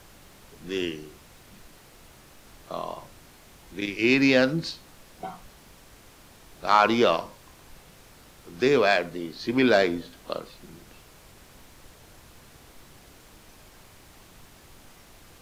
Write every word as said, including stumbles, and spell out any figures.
the uh, the Aryans, the Arya, they were the civilized persons.